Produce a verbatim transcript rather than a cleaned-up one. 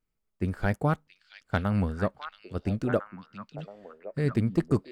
tính khái quát, khả năng mở rộng và tính tự động. Thế tính tích cực